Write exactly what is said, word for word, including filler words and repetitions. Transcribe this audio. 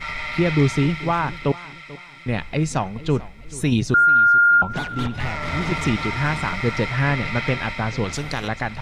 เทียบดูซิว่าตัวเนี่ยไอ้ สองจุดสี่ศูนย์ สอง กับ ดี แท็ก ยี่สิบสี่จุดห้าสาม เจ็ด เจ็ด ห้าเนี่ยมันเป็นอัตราส่วนซึ่งกันและกัน